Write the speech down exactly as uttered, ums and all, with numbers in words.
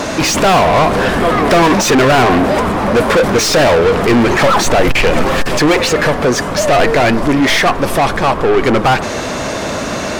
You start dancing around the, the cell in the cop station, to which the coppers started going, will you shut the fuck up or we're going to back...